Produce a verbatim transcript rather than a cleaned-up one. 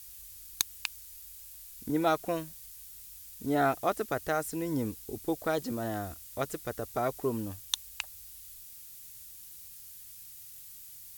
Enyimako, nea ɔte pata ase no nyim opoku agyeman a ɔte patapaa krom no.